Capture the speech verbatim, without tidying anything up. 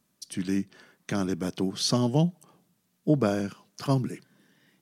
intitulé « Quand les bateaux s'en vont », Aubert Tremblay.